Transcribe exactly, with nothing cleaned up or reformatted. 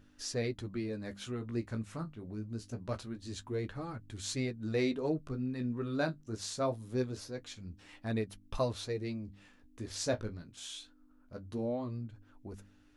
Say, to be inexorably confronted with Mister Butteridge's great heart, to see it laid open in relentless self-vivisection, and its pulsating discepiments adorned with